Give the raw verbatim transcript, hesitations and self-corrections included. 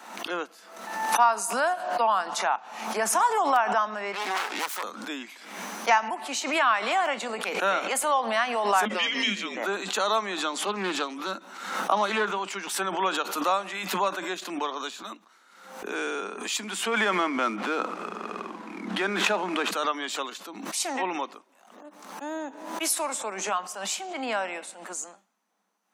Evet. Fazlı Doğança. Yasal yollardan mı veriyor? Yasal değil. Yani bu kişi bir aileye aracılık etti. He. Yasal olmayan yollardan. Sen bilmeyeceksin, hiç aramayacaksın, sormayacaksın da. Ama ileride o çocuk seni bulacaktı. Daha önce itibata geçtim bu arkadaşının. Ee, şimdi söyleyemem ben de. Ee, kendi çapımda işte aramaya çalıştım. Şimdi, olmadı. Bir soru soracağım sana. Şimdi niye arıyorsun kızını?